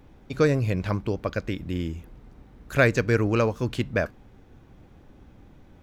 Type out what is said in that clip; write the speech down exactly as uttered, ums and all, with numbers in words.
นี่ก็ยังเห็นทำตัวปกติดีใครจะไปรู้แล้วว่าเขาคิดแบบ